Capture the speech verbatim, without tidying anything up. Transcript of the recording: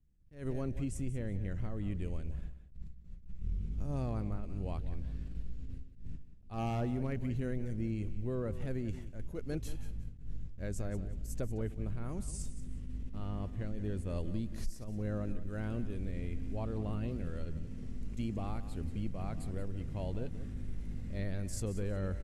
Hey everyone, P C Herring here. How are you doing? Oh, I'm out and walking. Uh, you might be hearing the whir of heavy equipment as I step away from the house. Uh, apparently there's a leak somewhere underground in a water line or a D box or B box or whatever he called it. And so they are